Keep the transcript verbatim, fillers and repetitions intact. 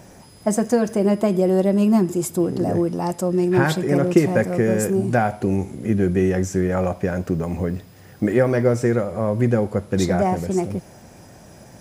Ez a történet egyelőre még nem tisztult le, úgy látom, még nem hát sikerült én a képek dátum időbélyegzője alapján tudom, hogy ja, meg azért a, a videókat pedig átneveztem.